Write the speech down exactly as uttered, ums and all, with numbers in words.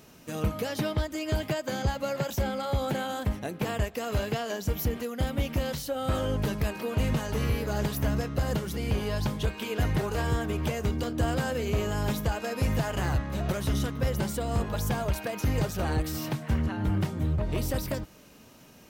El que jo mantinc el català per Barcelona, encara que a vegades em senti una mica sol. Que Cancún i Maldives està bé per uns dies, jo aquí a l'Empordà m'hi quedo tota la vida. Està bé Bizarrap, però jo soc més de so, passau els pets i els lacs. I saps que